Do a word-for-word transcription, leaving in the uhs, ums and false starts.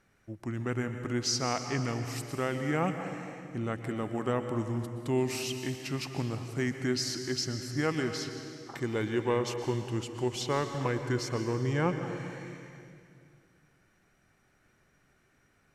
Su primera empresa en Australia, en la que elabora productos hechos con aceites esenciales, que la llevas con tu esposa, Maite Salonia.